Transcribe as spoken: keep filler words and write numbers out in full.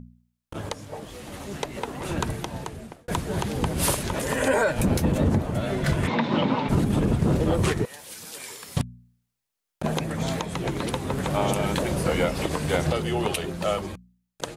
Uh, I think so, yeah. Yeah, no, the oily. Um,